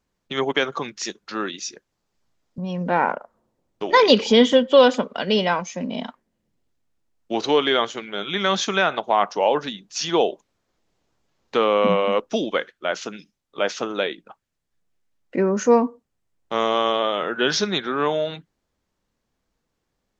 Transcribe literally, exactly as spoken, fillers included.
因为会变得更紧致一些。明白了。那你平时做什么力量训练啊？我做力量训练，力量训练的话，主要是以肌肉嗯，的部位来分来分类的。比如说，呃，人身体之中